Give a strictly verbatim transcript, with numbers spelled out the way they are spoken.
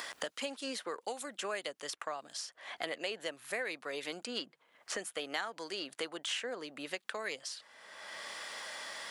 The Pinkies were overjoyed at this promise, and it made them very brave indeed, since they now believed they would surely be victorious.